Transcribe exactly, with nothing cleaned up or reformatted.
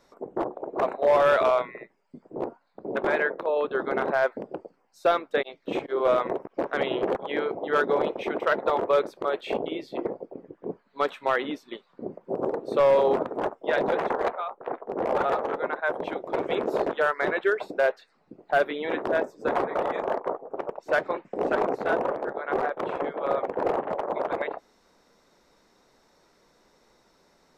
a more um, a better code. You're gonna have something to um, I mean you you are going to track down bugs much easier, much more easily. So yeah, just to recap, uh, we're gonna have to convince your managers that having unit tests is a good idea. Second, second step, we're gonna have to um, implement